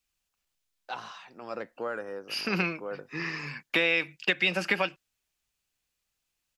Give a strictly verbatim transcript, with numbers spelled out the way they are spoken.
Ah, no me recuerdes eso, no me recuerdes. ¿Qué, qué piensas que falta